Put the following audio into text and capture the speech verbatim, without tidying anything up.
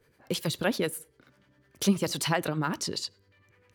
Ich verspreche es. Klingt ja total dramatisch.